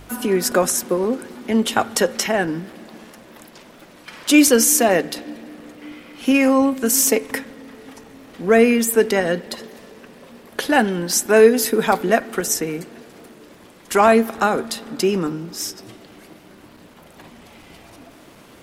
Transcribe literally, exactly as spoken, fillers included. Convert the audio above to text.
Matthew's Gospel in chapter ten. Jesus said, "Heal the sick, raise the dead, cleanse those who have leprosy, drive out demons."